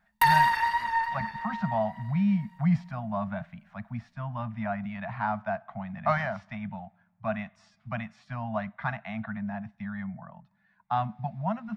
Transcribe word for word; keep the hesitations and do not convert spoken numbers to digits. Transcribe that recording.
Like, first of all, we we still love F E T H. Like, we still love the idea to have that coin that is oh, yeah. stable, but it's but it's still like kind of anchored in that Ethereum world. Um, but one of the